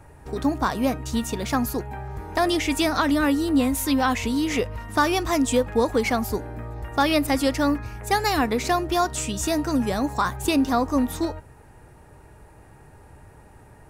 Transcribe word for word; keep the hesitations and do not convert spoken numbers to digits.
普通法院提起了上诉。当地时间二零二一年四月二十一日，法院判决驳回上诉。法院裁决称，香奈儿的商标曲线更圆滑，线条更粗。